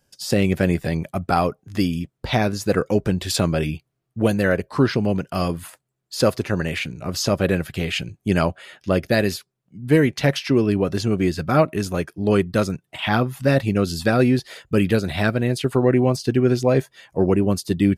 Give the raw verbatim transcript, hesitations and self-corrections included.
saying, if anything, about the paths that are open to somebody when they're at a crucial moment of self-determination, of self-identification. You know, like that is very textually what this movie is about, is like Lloyd doesn't have that. He knows his values, but he doesn't have an answer for what he wants to do with his life or what he wants to do